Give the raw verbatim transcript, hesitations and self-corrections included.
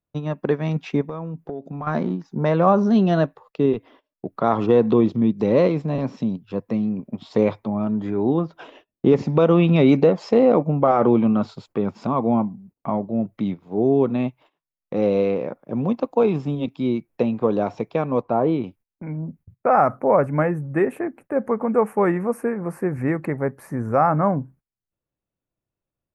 linha preventiva um pouco mais melhorzinha, né? Porque o carro já é dois mil e dez, né? Assim, já tem um certo ano de uso. E esse barulhinho aí deve ser algum barulho na suspensão, alguma, algum pivô, né? É, é muita coisinha que tem que olhar. Você quer anotar aí? Hum, Tá, pode, mas deixa que depois, quando eu for aí, você, você vê o que vai precisar, não?